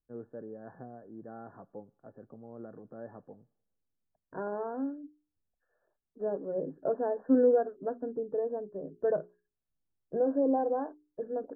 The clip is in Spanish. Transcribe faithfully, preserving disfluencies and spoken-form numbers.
Me gustaría ir a Japón, hacer como la ruta de Japón. Ah, ya pues. O sea, es un lugar bastante interesante, pero no sé, la verdad, es una